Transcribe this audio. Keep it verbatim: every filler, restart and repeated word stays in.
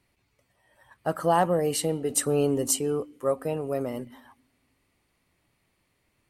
A collaboration between the two Broken Women.